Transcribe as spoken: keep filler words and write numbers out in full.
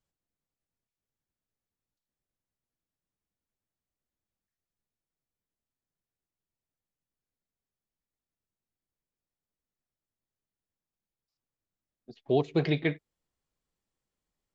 sports में cricket